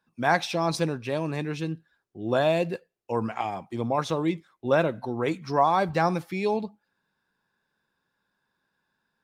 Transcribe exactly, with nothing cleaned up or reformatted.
Max Johnson or Jalen Henderson led, or uh, you know, Marcel Reed led a great drive down the field.